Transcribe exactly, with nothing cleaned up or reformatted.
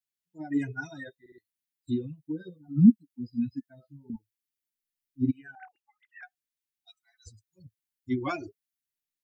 no haría nada, ya que si yo no puedo realmente, pues en ese caso iría a traer a su esposa. Igual,